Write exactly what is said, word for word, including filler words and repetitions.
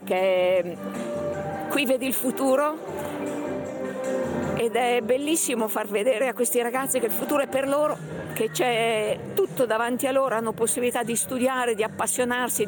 Che qui vedi il futuro ed è bellissimo far vedere a questi ragazzi che il futuro è per loro, che c'è tutto davanti a loro, hanno possibilità di studiare, di appassionarsi.